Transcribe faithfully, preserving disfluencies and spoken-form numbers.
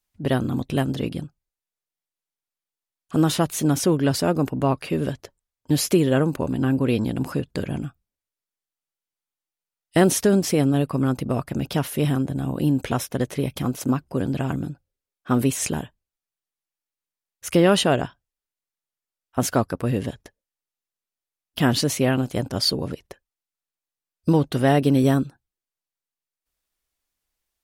bränna mot ländryggen. Han har satt sina solglasögon på bakhuvudet. Nu stirrar de på mig när han går in genom skjutdörrarna. En stund senare kommer han tillbaka med kaffe i händerna och inplastade trekantsmackor under armen. Han visslar. Ska jag köra? Han skakar på huvudet. Kanske ser han att jag inte har sovit. Motorvägen igen.